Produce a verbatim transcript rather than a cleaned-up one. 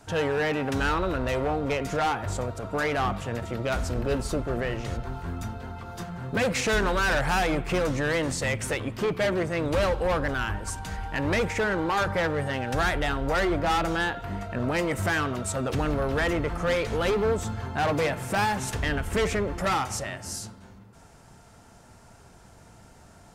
until you're ready to mount them, and they won't get dry, so it's a great option if you've got some good supervision. Make sure no matter how you killed your insects that you keep everything well organized, and make sure and mark everything and write down where you got them at and when you found them, so that when we're ready to create labels, that'll be a fast and efficient process.